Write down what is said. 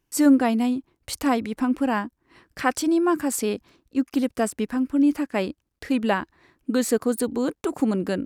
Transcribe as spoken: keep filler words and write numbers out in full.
जों गायनाय फिथाइ बिफांफोरा खाथिनि माखासे इउकेलिप्टास बिफांफोरनि थाखाय थैब्ला गोसोखौ जोबोद दुखु मोनगोन।